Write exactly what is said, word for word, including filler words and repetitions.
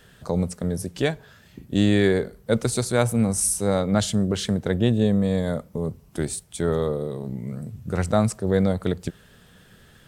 калмыцком языке. И это все связано с нашими большими трагедиями, то есть гражданской войной, коллектив.